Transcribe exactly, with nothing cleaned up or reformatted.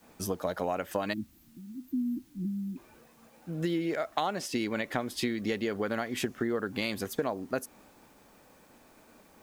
look like a lot of fun. And the uh, honesty when it comes to the idea of whether or not you should pre-order games, that's been a that's